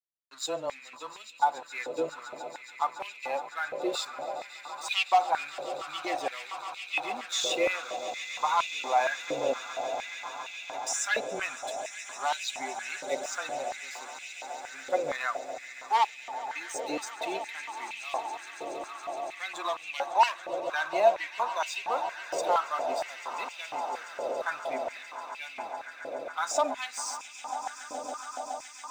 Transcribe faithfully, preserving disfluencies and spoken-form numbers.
जोनोम मोनदोंमोन आरो देरदोंमोन। आखुथाया प्लान्टेशन साहा बागाननि गेजेराव गिदिर शेर बाहागो लायाखैमोन। Excitement राजबीरनि excitement ओंखारनायाव "Oh, this is tea country now." पेन्जुला बुंबाय, "अ, दानिया बेफोर गासिबो साहा बागिसाफोरनि गामिफोर, कान्ट्रि गामि." आसाम has